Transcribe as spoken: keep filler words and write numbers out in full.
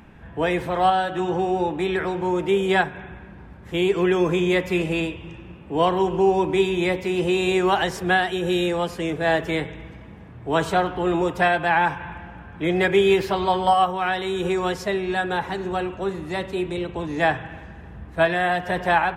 وإفراده بالعبودية في ألوهيته وربوبيته وأسمائه وصفاته. وشرط المتابعة للنبي صلى الله عليه وسلم حذو القذة بالقذة، فلا تتعب